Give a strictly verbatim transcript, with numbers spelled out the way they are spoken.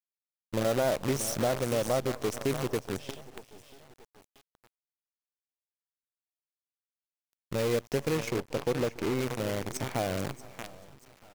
ما لا بس بعد ما بعد التسليم بتفرش. ما هي بتفرش وبتاخد لك ايه مساحة